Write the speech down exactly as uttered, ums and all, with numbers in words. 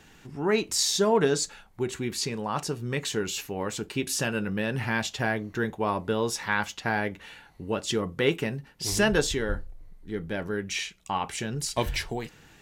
Great sodas, which we've seen lots of mixers for, so keep sending them in. Hashtag DrinkWildBills, hashtag What's Your Bacon. Mm-hmm. Send us your your beverage options. Of choice.